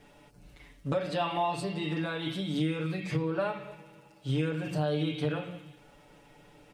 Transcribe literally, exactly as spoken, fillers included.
Bir jamoasi dedilarki, yerni ko'lab, yerni tagiga kirib